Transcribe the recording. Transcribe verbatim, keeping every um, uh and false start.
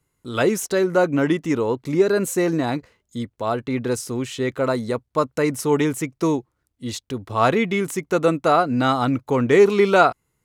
Life ಸ್ಟೈಲ್ದಾಗ್ ನಡೀತಿರೋ clearance ಸೇಲ್ನ್ಯಾಗ್ ಈ party dress ಶೇಕಡ ಎಪ್ಪತ್ತೈದ್ ಸೋಡಿಲ್ ಸಿಕ್ತು. ಇಷ್ಟ್ ಭಾರೀ ಡೀಲ್ ಸಿಗ್ತದಂತ ನಾ ಅನ್ಕೊಂಡೇ ಇರ್ಲಿಲ್ಲಾ.